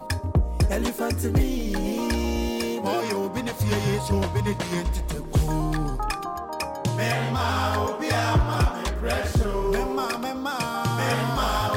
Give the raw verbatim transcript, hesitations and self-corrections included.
Elephant to me. Oh, you been a few years, so been a D N T to go. Mema, Obiama, pressure. Mema, Mema, Mema.